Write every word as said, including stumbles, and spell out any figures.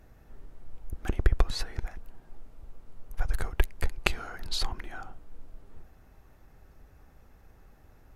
Many people say that feather coat can cure insomnia.